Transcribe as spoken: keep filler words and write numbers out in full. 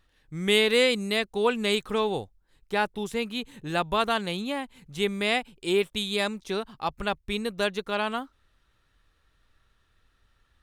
मेरे इन्ने कोल नेईं खड़ोवो! क्या तुसें गी लब्भा दा नेईं ऐ जे में ए टी ऐम्म च अपना पिन दर्ज करा नां?